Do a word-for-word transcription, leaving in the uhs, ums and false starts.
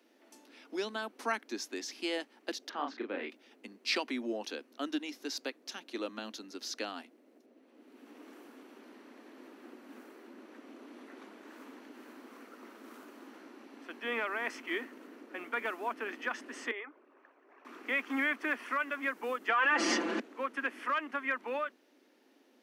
We'll now practice this here at Tasker Bay in choppy water underneath the spectacular mountains of Skye. So doing a rescue in bigger water is just the same. Okay, can you move to the front of your boat, Janice? Go to the front of your boat.